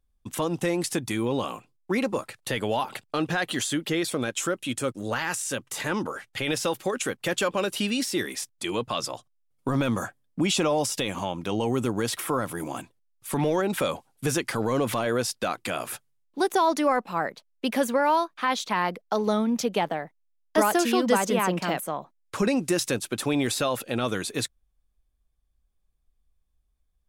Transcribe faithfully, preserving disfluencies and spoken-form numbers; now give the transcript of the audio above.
Fun things to do alone. Read a book, take a walk, unpack your suitcase from that trip you took last September, paint a self-portrait, catch up on a T V series, do a puzzle. Remember, we should all stay home to lower the risk for everyone. For more info, visit coronavirus dot gov. Let's all do our part, because we're all hashtag alone together. Brought a social to you distancing by the Ad Council. Putting distance between yourself and others is